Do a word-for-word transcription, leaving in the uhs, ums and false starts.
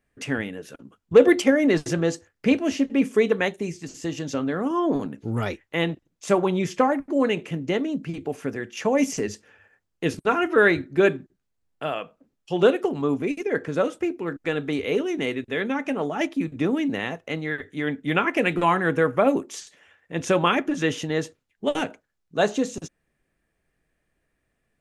libertarianism. Libertarianism is people should be free to make these decisions on their own. Right. And so when you start going and condemning people for their choices, it's not a very good uh, political move either, because those people are going to be alienated. They're not going to like you doing that, and you're you're you're not going to garner their votes. And so my position is, look, let's just